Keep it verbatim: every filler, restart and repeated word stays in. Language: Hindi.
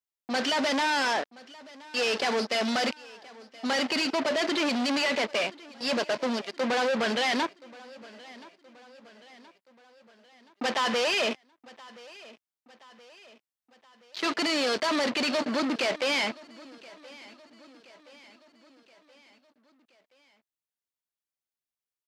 मतलब है ना, मतलब है ना, ये क्या बोलते हैं, मर मरकरी को पता है तुझे हिंदी में क्या कहते हैं? ये बता तू मुझे, तो बड़ा वो बन रहा है ना, बता दे बता दे बता दे बता दे। शुक्र नहीं होता, मरकरी को बुध कहते हैं।